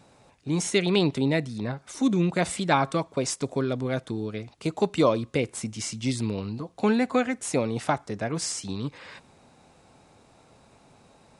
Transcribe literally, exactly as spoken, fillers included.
L'inserimento in Adina fu dunque affidato a questo collaboratore, che copiò i pezzi di Sigismondo con le correzioni fatte da Rossini